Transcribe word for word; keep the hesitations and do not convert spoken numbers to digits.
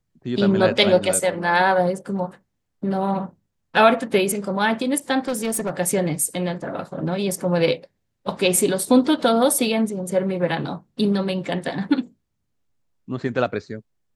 Sí, yo y también la, no la, tengo que la he hacer tomado. nada. Es como, no. Ahorita te dicen como, ah, tienes tantos días de vacaciones en el trabajo, ¿no? Y es como de, ok, si los junto todos, siguen sin ser mi verano y no me encanta. No siente la presión.